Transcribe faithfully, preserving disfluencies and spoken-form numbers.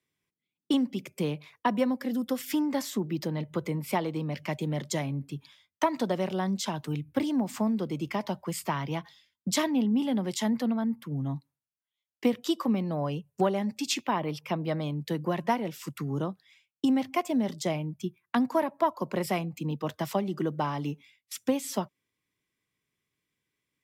In Pictet abbiamo creduto fin da subito nel potenziale dei mercati emergenti, tanto da aver lanciato il primo fondo dedicato a quest'area già nel millenovecentonovantuno. Per chi come noi vuole anticipare il cambiamento e guardare al futuro, i mercati emergenti, ancora poco presenti nei portafogli globali, spesso a